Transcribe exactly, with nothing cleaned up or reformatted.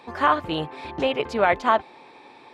Coffee made it to our top